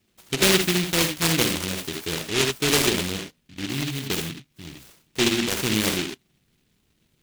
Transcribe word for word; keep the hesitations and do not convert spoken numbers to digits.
他にクリーンサービスナンバーに話していると、オーストラリアのブリーズドンという場所にある